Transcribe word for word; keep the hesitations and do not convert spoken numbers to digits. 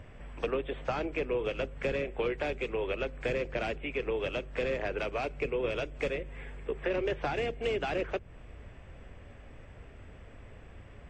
बलूचिस्तान के लोग अलग करें, कोयटा के लोग अलग करें, कराची के लोग अलग करें, हैदराबाद के लोग अलग करें, तो फिर हमें सारे अपने इदारे खत्म